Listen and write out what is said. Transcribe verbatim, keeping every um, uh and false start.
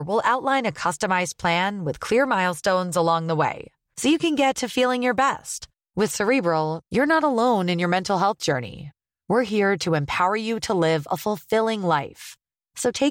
will outline a customized plan with clear milestones along the way, so you can get to feeling your best. With Cerebral, you're not alone in your mental health journey. We're here to empower you to live a fulfilling life. So take